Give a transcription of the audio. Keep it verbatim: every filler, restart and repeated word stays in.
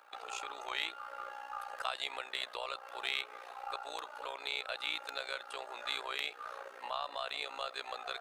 शुरू हुई। काजी मंडी, दौलतपुरी, कपूर कलोनी, अजीत नगर चों हुंदी हुई माँ मारी अम्मा दे मंदिर